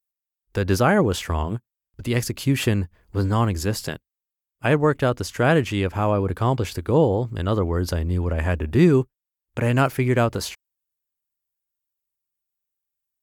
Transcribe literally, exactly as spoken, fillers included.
The desire was strong, but the execution was non-existent. I had worked out the strategy of how I would accomplish the goal. In other words, I knew what I had to do, but I had not figured out the